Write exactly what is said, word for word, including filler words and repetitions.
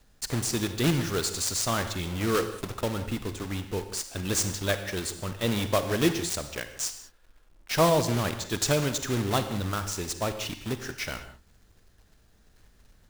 It's considered dangerous to society in Europe for the common people to read books and listen to lectures on any but religious subjects. Charles Knight determined to enlighten the masses by cheap literature.